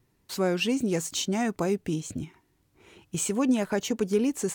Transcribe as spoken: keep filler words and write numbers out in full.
Свою жизнь я сочиняю, пою песни. И сегодня я хочу поделиться